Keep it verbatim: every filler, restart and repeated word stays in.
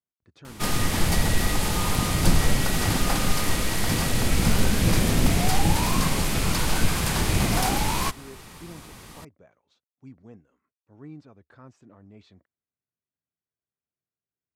We don't just fight battles, we win them. Marines are the constant our nation